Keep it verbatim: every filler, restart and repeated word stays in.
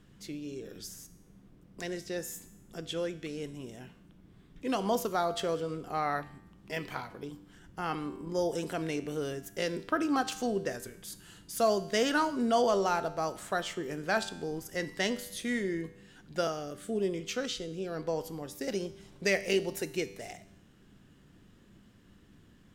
two years. And it's just a joy being here. You know, most of our children are in poverty, um, low income neighborhoods, and pretty much food deserts. So they don't know a lot about fresh fruit and vegetables. And thanks to the food and nutrition here in Baltimore City, they're able to get that.